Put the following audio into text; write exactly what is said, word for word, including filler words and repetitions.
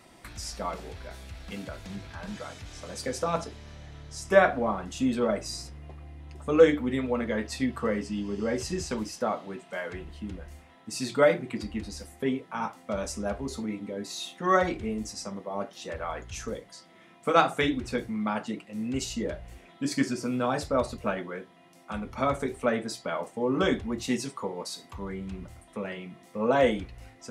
Skywalker in Dungeons and Dragons. So let's get started. Step one, choose a race. For Luke, we didn't want to go too crazy with races, so we stuck with Variant Human. This is great because it gives us a feat at first level, so we can go straight into some of our Jedi tricks. For that feat, we took Magic Initiate. This gives us a nice spell to play with, and the perfect flavour spell for Luke, which is of course Green Flame Blade. So